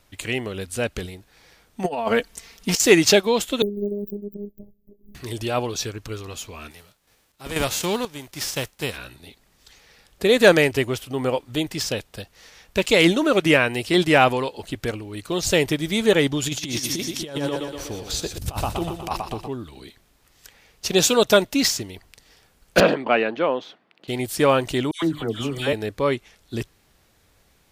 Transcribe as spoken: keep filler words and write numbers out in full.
il crimine Led Zeppelin, muore il sedici agosto del... Il diavolo si è ripreso la sua anima. Aveva solo ventisette anni. Tenete a mente questo numero ventisette, perché è il numero di anni che il diavolo, o chi per lui, consente di vivere ai musicisti che hanno forse fatto un patto con lui. Ce ne sono tantissimi. Brian Jones, che iniziò anche lui con il blues band e poi le